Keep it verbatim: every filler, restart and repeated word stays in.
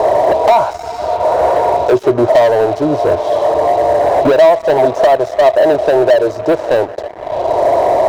us. They should be following Jesus. Yet often we try to stop anything that is different